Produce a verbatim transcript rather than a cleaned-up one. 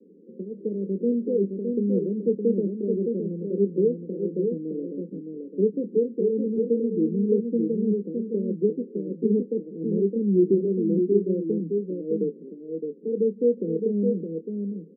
तो इसका तुमने वन फिफ्टी सब्सक्राइबर करना है तो दो साल का समय लगा जैसे फिर कई महीने में गेमिंग लिस्टिंग करना स्टार्ट करा जो कि काफी हद तक अमेरिकन यूट्यूबर लेके जाते हैं पर दोस्तों कहते हैं कहते हैं ना